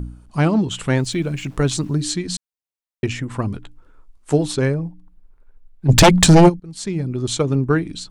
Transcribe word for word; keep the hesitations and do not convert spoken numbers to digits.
I almost fancied I should presently see issue from it, full sail, and take to the open sea under the southern breeze.